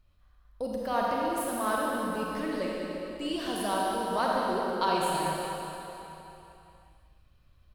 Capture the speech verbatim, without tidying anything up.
ਉਦਘਾਟਨੀ ਸਮਾਰੋਹ ਨੂੰ ਦੇਖਣ ਲਈ ਤੀਹ ਹਜ਼ਾਰ ਤੋਂ ਵੱਧ ਲੋਕ ਆਏ ਸਨ।